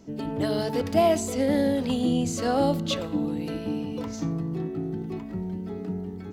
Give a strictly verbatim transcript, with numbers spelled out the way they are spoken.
in all the destinies of choice.